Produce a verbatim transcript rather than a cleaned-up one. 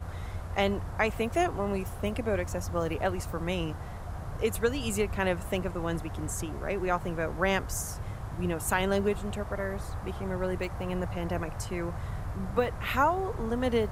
And I think that when we think about accessibility, at least for me, it's really easy to kind of think of the ones we can see, right? We all think about ramps, you know, sign language interpreters became a really big thing in the pandemic too. But how limited